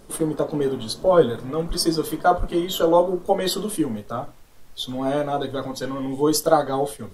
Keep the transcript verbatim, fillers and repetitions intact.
o filme tá com medo de spoiler, não precisa ficar, porque isso é logo o começo do filme, tá? Isso não é nada que vai acontecer, não, não vou estragar o filme.